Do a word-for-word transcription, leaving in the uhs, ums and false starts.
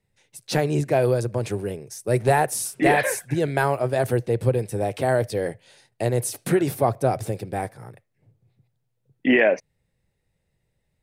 Chinese guy who has a bunch of rings. Like that's that's yeah. the amount of effort they put into that character, and it's pretty fucked up thinking back on it. Yes.